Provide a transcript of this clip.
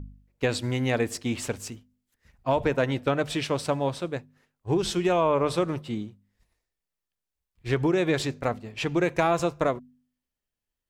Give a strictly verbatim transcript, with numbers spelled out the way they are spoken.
ke změně lidských srdcí. A opět ani to nepřišlo samo o sobě. Hus udělal rozhodnutí, že bude věřit pravdě, že bude kázat pravdu.